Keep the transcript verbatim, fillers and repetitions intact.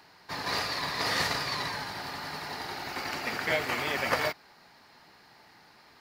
แต่งเครื่องอยู่นี่แต่งเครื่อง